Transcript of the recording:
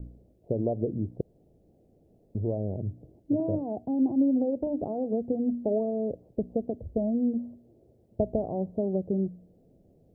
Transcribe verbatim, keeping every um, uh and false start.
So I love that you said who I am. Yeah, okay. And I mean, labels are looking for specific things, but they're also looking